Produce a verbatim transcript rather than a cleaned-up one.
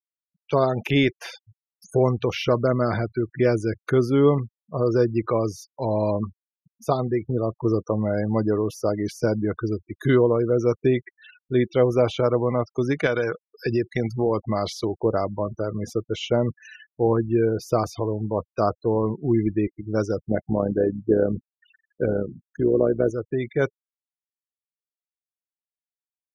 talán két fontosabb emelhető ki ezek közül. Az egyik az a szándéknyilatkozat, amely Magyarország és Szerbia közötti kőolajvezeték létrehozására vonatkozik. Erre egyébként volt már szó korábban természetesen, hogy Százhalombattától Újvidékig vezetnek majd egy kőolajvezetéket.